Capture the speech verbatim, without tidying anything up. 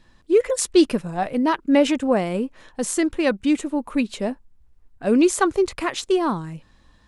You can speak of her in that measured way as simply a beautiful creature, only something to catch the eye.